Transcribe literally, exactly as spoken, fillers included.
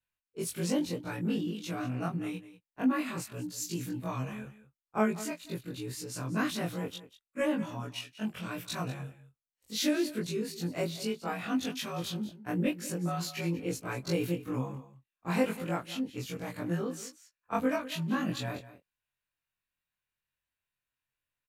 It's presented by me, Joanna Lumley, and my husband, Stephen Barlow. Our executive producers are Matt Everett, Graham Hodge, and Clive Tullow. The show is produced and edited by Hunter Charlton, and mix and mastering is by David Braun. Our head of production is Rebecca Mills. Our production manager